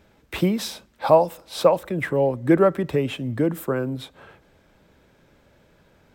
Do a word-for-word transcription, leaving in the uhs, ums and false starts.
peace, health, self-control, good reputation, good friends,